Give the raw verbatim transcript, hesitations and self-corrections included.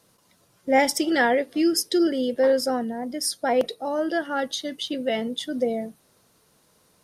Lassina refused to leave Arizona despite all the hardship she went through there.